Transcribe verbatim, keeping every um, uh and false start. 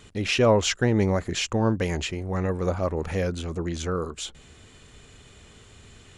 A shell screaming like a storm banshee went over the huddled heads of the reserves.